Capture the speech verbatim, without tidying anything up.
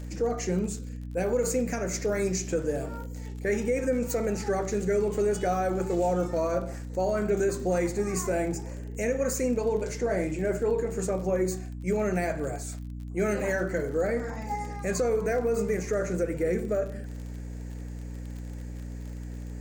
instructions that would have seemed kind of strange to them. Okay, he gave them some instructions. Go look for this guy with the water pot. Follow him to this place. Do these things. And it would have seemed a little bit strange. You know, if you're looking for some place, you want an address. You want an air code, right? right? And so that wasn't the instructions that he gave, but